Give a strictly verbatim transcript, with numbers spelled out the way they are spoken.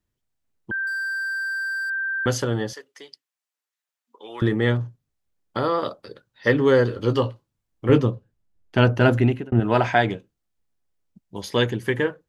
مثلا يا ستي قولي مية. اه حلو يا رضا. رضا تلات آلاف جنيه كده من ولا حاجه. وصلك الفكره.